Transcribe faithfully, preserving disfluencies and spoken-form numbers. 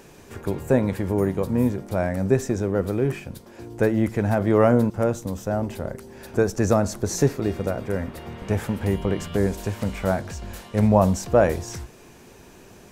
Difficult thing if you've already got music playing, and this is a revolution, that you can have your own personal soundtrack that's designed specifically for that drink. Different people experience different tracks in one space.